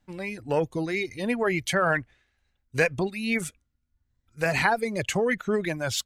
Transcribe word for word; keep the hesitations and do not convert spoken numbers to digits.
locally, anywhere you turn, that believe that having a Torrey Krug in this